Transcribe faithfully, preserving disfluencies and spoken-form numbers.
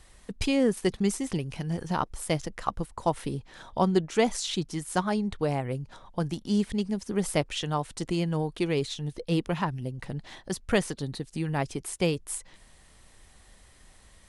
It appears that Missus Lincoln has upset a cup of coffee on the dress she designed wearing on the evening of the reception after the inauguration of Abraham Lincoln as President of the United States.